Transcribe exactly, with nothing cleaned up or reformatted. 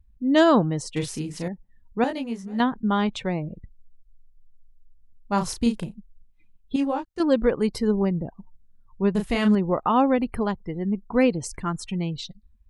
"No, Mister Caesar, running is not my trade." While speaking, he walked deliberately to the window, where the family were already collected in the greatest consternation.